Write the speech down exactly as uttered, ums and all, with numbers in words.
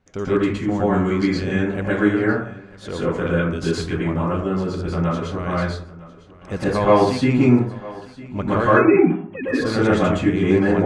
thirty-two foreign movies in every year. So, so for them, this to be one of them is, is another surprise. It's, it's called Seeking McCartney. Sinners on two Gay Men.